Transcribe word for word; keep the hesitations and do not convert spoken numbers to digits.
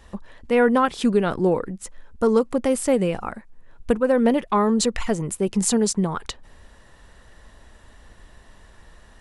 They are not Huguenot lords, but look what they say they are. But whether men-at-arms or peasants, they concern us not.